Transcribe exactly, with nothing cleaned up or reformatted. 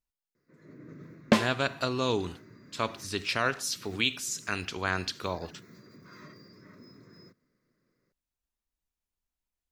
"Never Alone" topped the charts for weeks and went gold.